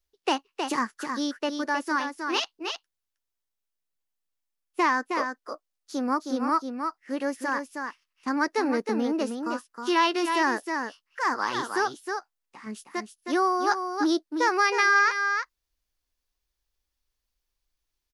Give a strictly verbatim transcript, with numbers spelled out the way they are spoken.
って、じゃあ聞いてくださいね。ね。さあ、こ、キモキモ、ふるさ、たまたまでもいいんですか？嫌いでさ、かわいそう。よー、みったまなー。